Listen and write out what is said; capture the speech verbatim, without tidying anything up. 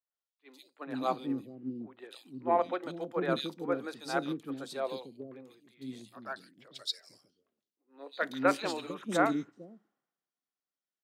tým úplne hlavným úderom. No ale poďme po poriadku, povedzme si najprv, čo sa dialo uplynulý týždeň. No tak, čo sa dialo? No tak začnem od Ruska.